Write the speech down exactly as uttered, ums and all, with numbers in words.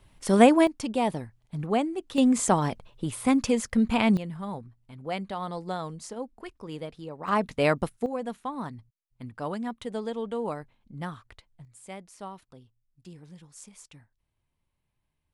So they went together, and when the king saw it, he sent his companion home, and went on alone so quickly that he arrived there before the fawn, and going up to the little door, knocked and said softly, "Dear little sister."